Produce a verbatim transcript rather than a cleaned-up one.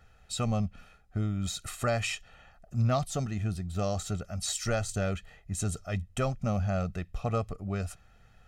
someone who's fresh, not somebody who's exhausted and stressed out. He says, I don't know how they put up with